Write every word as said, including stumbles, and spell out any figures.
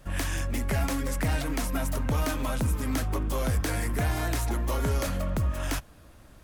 Никому не скажем, но с нас с тобой можно снимать побои. Доигрались любовью.